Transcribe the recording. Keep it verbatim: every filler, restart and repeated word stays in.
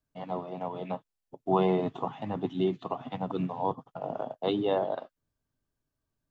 هنا وهنا وهنا، وتروح هنا بالليل تروح هنا بالنهار. آه، هي